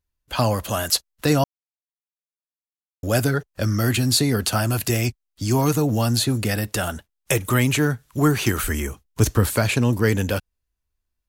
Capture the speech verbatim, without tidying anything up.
Power plants, they all... Weather, emergency, or time of day, you're the ones who get it done. At Grainger, we're here for you with professional-grade industrial...